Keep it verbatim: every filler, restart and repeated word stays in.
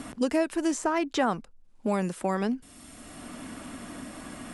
"Look out for the side jump," warned the foreman.